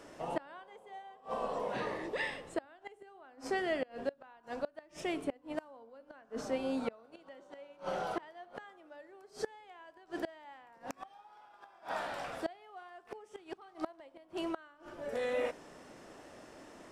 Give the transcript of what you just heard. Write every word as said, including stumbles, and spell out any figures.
想让那些想让那些晚睡的人，对吧，能够在睡前听到我温暖的声音、油腻的声音，才能伴你们入睡呀，对不对？所以我故事以后你们每天听吗？听。